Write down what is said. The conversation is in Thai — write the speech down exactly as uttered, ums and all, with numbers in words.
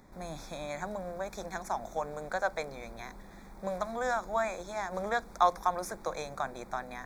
แหมถ้ามึงไม่ทิ้งทั้งสองคนมึงก็จะเป็นอยู่อย่างเงี้ยมึงต้องเลือกเว้ยเฮียมึงเลือกเอาความรู้สึกตัวเองก่อนดีตอนเนี้ย